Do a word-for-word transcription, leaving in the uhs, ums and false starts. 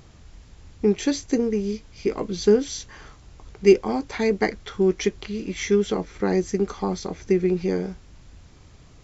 interestingly he observes they all tie back to tricky issues of rising costs of living here